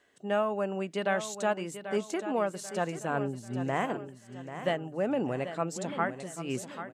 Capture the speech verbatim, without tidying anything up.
No, when we did our no, studies, did our they studies, did more of the studies on men, men than women when it comes to heart disease.